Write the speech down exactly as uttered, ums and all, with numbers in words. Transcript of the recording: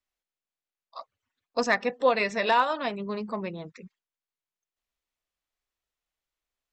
O sea que por ese lado no hay ningún inconveniente.